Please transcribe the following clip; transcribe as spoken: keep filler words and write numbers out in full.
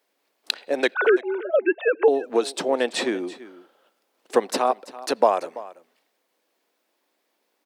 And the temple was torn in two from top to bottom.